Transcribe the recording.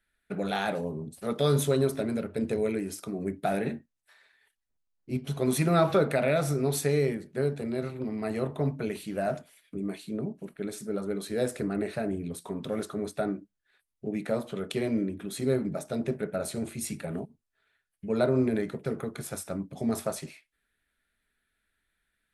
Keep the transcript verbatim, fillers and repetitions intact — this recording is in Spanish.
volar o sobre todo en sueños también de repente vuelo y es como muy padre. Y pues conducir un auto de carreras, no sé, debe tener mayor complejidad, me imagino, porque es de las velocidades que manejan y los controles, cómo están ubicados, pues requieren inclusive bastante preparación física, ¿no? Volar un helicóptero creo que es hasta un poco más fácil.